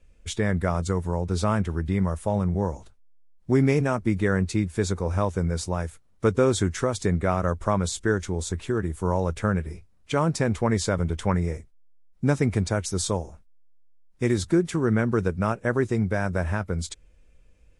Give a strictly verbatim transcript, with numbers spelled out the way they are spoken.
understand God's overall design to redeem our fallen world. We may not be guaranteed physical health in this life, but those who trust in God are promised spiritual security for all eternity. John ten twenty-seven to twenty-eight. Nothing can touch the soul. It is good to remember that not everything bad that happens to